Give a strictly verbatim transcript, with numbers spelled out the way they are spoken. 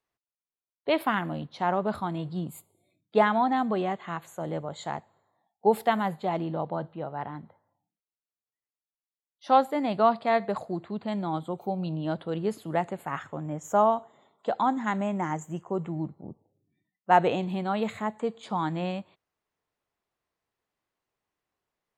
بفرمایید، شراب خانگی است. گمانم باید هفت ساله باشد. گفتم از جلیل آباد بیاورند. شازده نگاه کرد به خطوط نازک و مینیاتوری صورت فخرالنساء که آن همه نزدیک و دور بود و به انحنای خط چانه